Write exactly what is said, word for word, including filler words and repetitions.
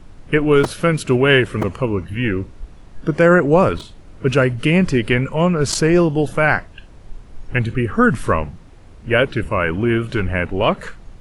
It was fenced away from the public view, but there it was, a gigantic and unassailable fact, and to be heard from. Yet if I lived and had luck,